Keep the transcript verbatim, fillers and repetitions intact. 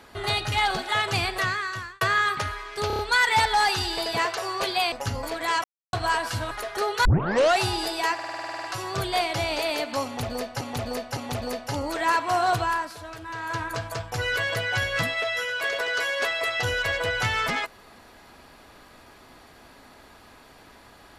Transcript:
কেউ জানে না তোমারে লইয়া কুলে ঘুরা বাসো তোমার লইয়া কুলে রে বন্ধু বন্ধু বন্ধু ঘুরাবো বাসনা।